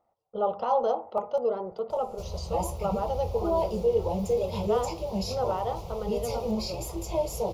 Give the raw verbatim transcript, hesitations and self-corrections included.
L'alcalde porta durant tota la processó la vara de comandament, una vara a manera de bordó.